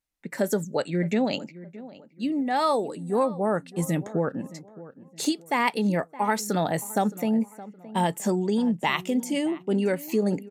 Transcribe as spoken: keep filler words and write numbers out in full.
because of what you're doing. You know your work is important. Keep that in your arsenal as something uh, to lean back into when you are feeling